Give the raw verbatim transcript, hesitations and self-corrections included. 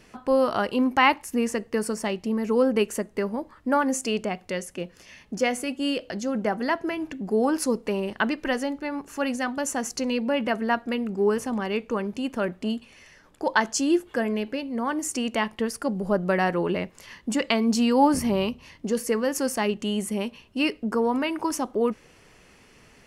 आप इम्पैक्ट्स दे सकते हो सोसाइटी में, रोल देख सकते हो नॉन स्टेट एक्टर्स के, जैसे कि जो डेवलपमेंट गोल्स होते हैं अभी प्रेजेंट में, for example sustainable development goals हमारे ट्वेंटी थर्टी को अचीव करने पे नॉन स्टेट एक्टर्स का बहुत बड़ा रोल है। जो एनजीओज़ हैं, जो सिविल सोसाइटीज़ हैं, ये गवर्नमेंट को सपोर्ट